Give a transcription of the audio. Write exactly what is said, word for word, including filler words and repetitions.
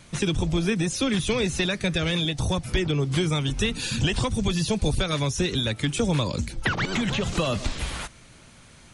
C'est de proposer des solutions et c'est là qu'interviennent les trois P de nos deux invités. Les trois propositions pour faire avancer la culture au Maroc. Culture pop.